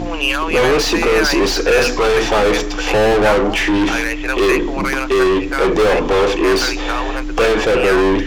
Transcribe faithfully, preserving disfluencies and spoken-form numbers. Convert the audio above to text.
Number sequence is S nine five four one three eight. The date of birth is ten February